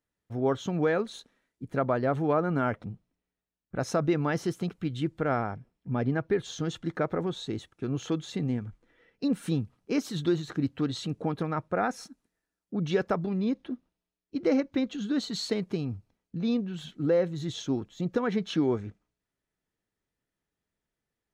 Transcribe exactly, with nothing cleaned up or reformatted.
o Orson Welles e trabalhava o Alan Arkin. Para saber mais, vocês têm que pedir para Marina Persson explicar para vocês, porque eu não sou do cinema. Enfim, esses dois escritores se encontram na praça, o dia está bonito e, de repente, os dois se sentem lindos, leves e soltos. Então a gente ouve